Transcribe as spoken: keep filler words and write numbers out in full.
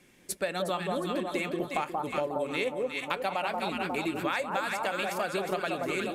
esperando há muito tempo por parte do Paulo Gonet, acabará vindo. Ele vai basicamente fazer o trabalho dele